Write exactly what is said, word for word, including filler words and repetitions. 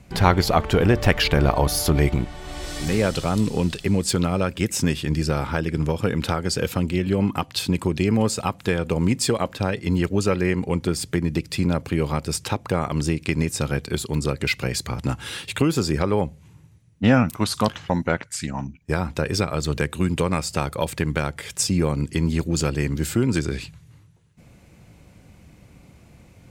tagesaktuelle Textstelle auszulegen. Näher dran und emotionaler geht's nicht in dieser heiligen Woche im Tagesevangelium. Abt Nikodemus, Abt der Dormitio-Abtei in Jerusalem und des Benediktinerpriorates Tabgha am See Genezareth ist unser Gesprächspartner. Ich grüße Sie, hallo. Ja, grüß Gott vom Berg Zion. Ja, da ist er also, der Gründonnerstag auf dem Berg Zion in Jerusalem. Wie fühlen Sie sich?